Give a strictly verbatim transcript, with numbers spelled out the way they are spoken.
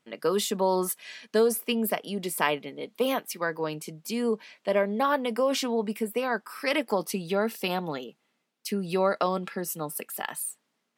negotiables, those things that you decided in advance you are going to do that are non-negotiable because they are critical to your family, to your own personal success.